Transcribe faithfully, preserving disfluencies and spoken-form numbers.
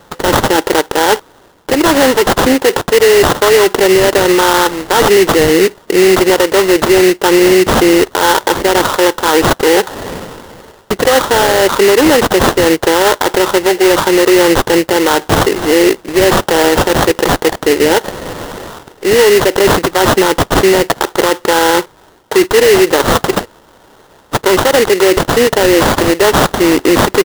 Atrapa. Tym razem odcinku, który swoją premierę ma ważny dzień, Międzynarodowy Dzień Pamięci o Ofiarach Holokaustu. I trochę honorując to święto, a trochę w ogóle honorując ten temat w jeszcze szerszej perspektywie, miałem zaprosić Was na odcinek a propos kultury żydowskiej. Sponsorem tego odcinka jest Żydowski Instytut